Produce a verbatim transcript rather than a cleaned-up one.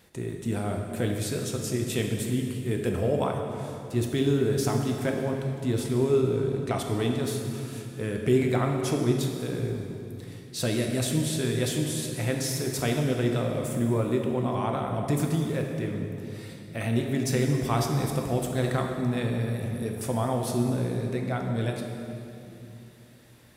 De har kvalificeret sig til Champions League den hårde vej. De har spillet samtlige kvalrunde. De har slået Glasgow Rangers begge gange to et. Så jeg, jeg, synes, jeg synes, at hans trænermeritter flyver lidt under radaren. Om det er fordi, at, at han ikke ville tale med pressen efter Portugal-kampen for mange år siden, dengang med landsholdet.